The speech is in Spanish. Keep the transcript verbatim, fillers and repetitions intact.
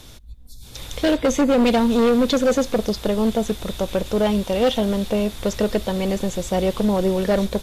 Claro que sí, Diomira, y muchas gracias por tus preguntas y por tu apertura de interés. Realmente pues creo que también es necesario como divulgar un poco